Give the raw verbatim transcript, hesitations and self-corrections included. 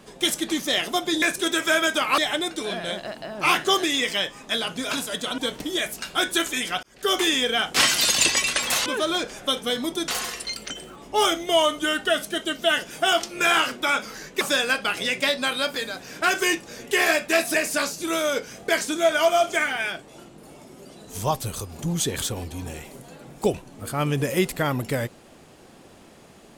Qu'est-ce que tu fais? Wat ben je? Qu'est-ce que tu fais met de aan het doen? Uh, uh, uh, ah, kom hier. En laat nu alles uit je handen. Pies, uit je vinger. Kom hier. Want wij moeten... Oh mon Dieu, qu'est-ce que tu fais? Oh merde! C'est la barrière qui est dans la peine. En vite, qui est désastreux, personnel Hollandais. Wat een gedoe, zegt zo'n diner. Kom, dan gaan we in de eetkamer kijken.